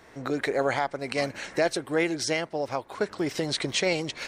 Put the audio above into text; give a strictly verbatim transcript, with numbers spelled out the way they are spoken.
good could ever happen again. That's a great example of how quickly things can change